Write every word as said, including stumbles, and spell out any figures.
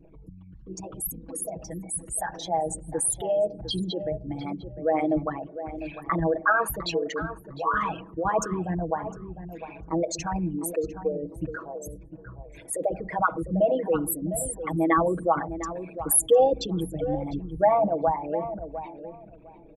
We take a simple sentence such as, the scared gingerbread man ran away. And I would ask the children, why? Why did he run away? And let's try and use the word because. So they could come up with many reasons, and then I would write, the scared gingerbread man ran away